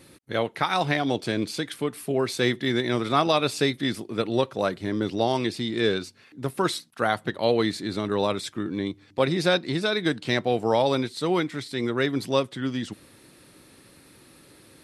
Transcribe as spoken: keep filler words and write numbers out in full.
Yeah, well, Kyle Hamilton, six foot four safety. You know, there's not a lot of safeties that look like him as long as he is. The first draft pick always is under a lot of scrutiny, but he's had he's had a good camp overall, and it's so interesting. The Ravens love to do these